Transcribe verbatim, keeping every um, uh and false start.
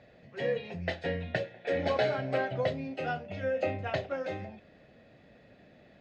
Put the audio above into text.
Playing it. Poor man might come in from church with that person.